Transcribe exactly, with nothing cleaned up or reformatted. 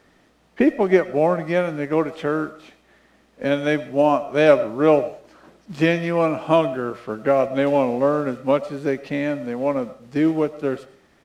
People get born again and they go to church and they want, they have a real genuine hunger for God and they want to learn as much as they can. They want to do what they're